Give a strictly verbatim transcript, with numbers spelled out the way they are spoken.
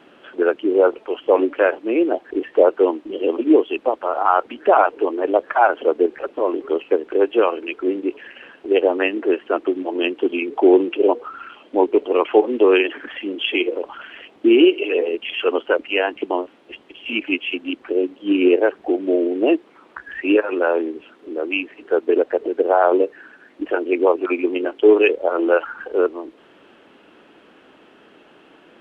della Chiesa Apostolica Armena, è stato meraviglioso. Il Papa ha abitato nella casa del cattolico per tre giorni, quindi veramente è stato un momento di incontro molto profondo e sincero. E eh, ci sono stati anche momenti specifici di preghiera comune, sia la, la visita della cattedrale di San Gregorio l'Illuminatore al eh,